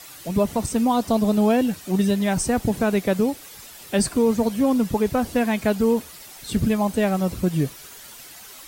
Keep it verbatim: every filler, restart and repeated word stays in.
On doit forcément attendre Noël ou les anniversaires pour faire des cadeaux? Est-ce qu'aujourd'hui on ne pourrait pas faire un cadeau supplémentaire à notre Dieu?